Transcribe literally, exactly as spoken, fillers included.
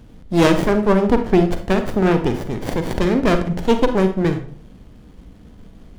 Yes, I'm going to preach. That's my business. So stand up and take it like men.